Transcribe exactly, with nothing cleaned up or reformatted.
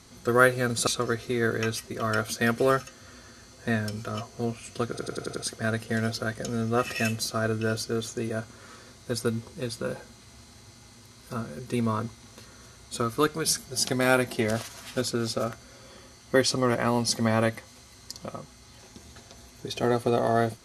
The right hand side over here is the R F sampler, and uh, we'll look at the schematic here in a second. And the left hand side of this is the uh, is the is the uh, D mod. So if you look at the schematic here, this is uh, very similar to Allen's schematic. Uh, we start off with our R F